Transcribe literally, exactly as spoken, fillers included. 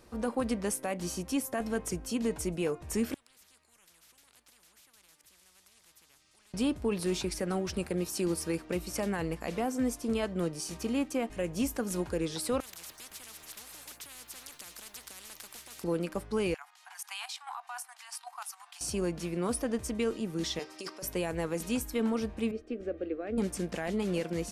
доходит до ста десяти — ста двадцати децибел. Цифры людей, пользующихся наушниками в силу своих профессиональных обязанностей не одно десятилетие, радистов, звукорежиссеров, поклонников плееров. По-настоящему опасны для слуха звуки силой девяноста децибел и выше. Их постоянное воздействие может привести к заболеваниям центральной нервной системы.